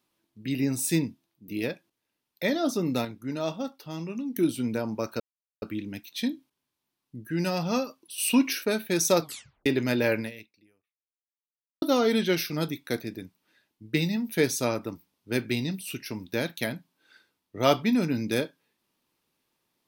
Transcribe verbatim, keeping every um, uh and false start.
bilinsin diye en azından günaha Tanrı'nın gözünden bakabilmek için günaha suç ve fesat kelimelerini ekliyor. Burada ayrıca şuna dikkat edin. Benim fesadım ve benim suçum derken Rabbin önünde